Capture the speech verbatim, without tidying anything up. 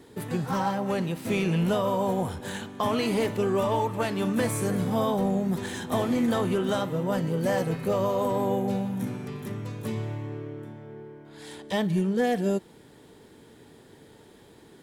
Lifting high when you're feeling low. Only hit the road when you're missing home. Only know you love her when you let her go. And you let her go.